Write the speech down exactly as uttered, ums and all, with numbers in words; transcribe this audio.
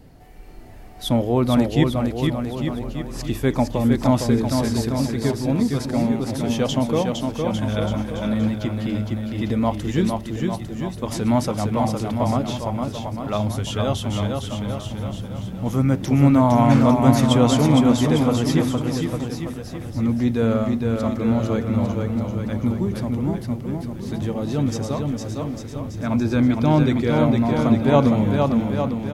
son rôle dans l'équipe, dans l'équipe, ce qui fait qu'en premier temps c'est compliqué pour nous parce qu'on se cherche encore. On est une équipe qui, qui démarre tout juste. Forcément, ça vient pas en trois matchs. Là, on se cherche, on cherche, on veut mettre tout le monde en bonne situation. On oublie d'être agressif, on oublie de simplement jouer avec nos couilles, simplement. C'est dur à dire, mais c'est ça. Et en deuxième mi-temps, dès qu'on est en train de perdre, on perd.